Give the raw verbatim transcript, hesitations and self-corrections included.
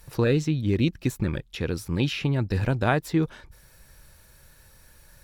Флезі є рідкісними через знищення, деградацію